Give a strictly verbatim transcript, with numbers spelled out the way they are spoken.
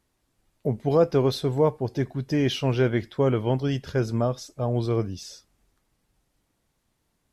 On pourra te recevoir pour t'écouter et échanger avec toi le vendredi treize mars à onze heures dix.